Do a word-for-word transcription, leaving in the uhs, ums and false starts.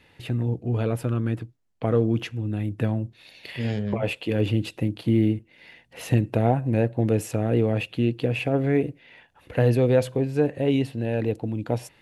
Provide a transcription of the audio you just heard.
deixando o relacionamento para o último, né? Então, eu Uhum. acho que a gente tem que sentar, né, conversar. Eu acho que, que a chave para resolver as coisas é, é isso, né? Ali a comunicação.